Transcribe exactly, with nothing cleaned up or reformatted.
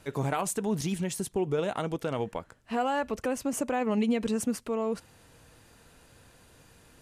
Jako hrál s tebou dřív, než jste spolu byli, anebo to je naopak? Hele, potkali jsme se právě v Londýně, protože jsme spolu